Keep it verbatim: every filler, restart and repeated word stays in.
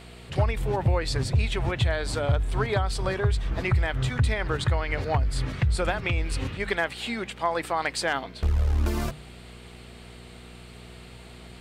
twenty-four voices, each of which has uh, three oscillators, and you can have two timbres going at once. So that means you can have huge polyphonic sounds.